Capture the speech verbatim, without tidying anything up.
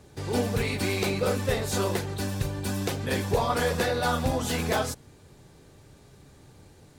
Un brivido intenso nel cuore della musica.